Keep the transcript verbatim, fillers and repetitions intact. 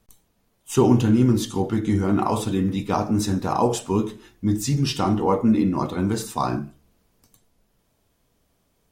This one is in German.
Zur Unternehmensgruppe gehören außerdem die Gartencenter Augsburg mit sieben Standorten in Nordrhein-Westfalen.